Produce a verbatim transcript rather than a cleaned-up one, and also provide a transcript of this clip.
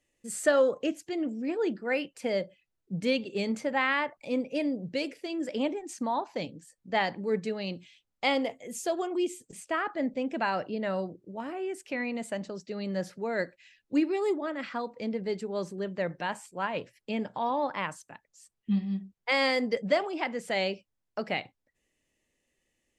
So it's been really great to dig into that in, in big things and in small things that we're doing. And so when we stop and think about, you know, why is Caring Essentials doing this work? We really want to help individuals live their best life in all aspects. Mm-hmm. And then we had to say, okay,